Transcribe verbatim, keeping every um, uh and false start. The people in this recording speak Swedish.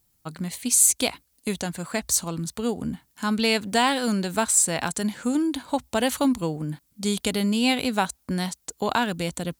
med fiske utanför Skeppsholmsbron. Han blev där under varse att en hund hoppade från bron, dykade ner i vattnet och arbetade